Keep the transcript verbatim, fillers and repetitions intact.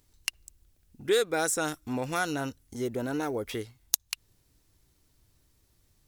Du ebiasa mmɔho anan yɛ aduanan awɔtwe.